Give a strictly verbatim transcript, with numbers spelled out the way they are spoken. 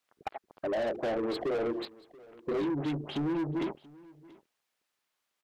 Ela é quase quinze, quinze